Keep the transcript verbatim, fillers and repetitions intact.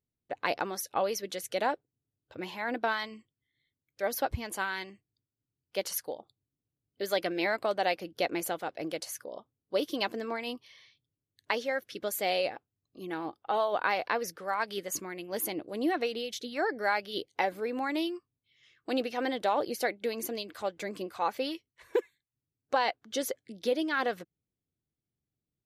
But I almost always would just get up, put my hair in a bun, throw sweatpants on, get to school. It was like a miracle that I could get myself up and get to school. Waking up in the morning, I hear of people say, you know, oh, I, I was groggy this morning. Listen, when you have A D H D, you're groggy every morning. When you become an adult, you start doing something called drinking coffee. But just getting out of